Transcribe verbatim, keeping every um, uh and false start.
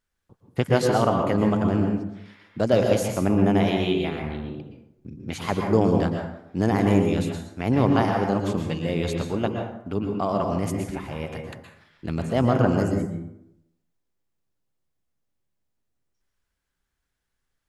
فكرة اصلا اغرب من كده ان هم كمان بداوا يحسوا كمان ان انا ايه يعني، مش حابب لهم ده، ان انا اناني يا اسطى. مع اني والله ابدا، اقسم بالله يا اسطى بقول لك دول اقرب ناس ليك في حياتك. لما تلاقي مره الناس دي.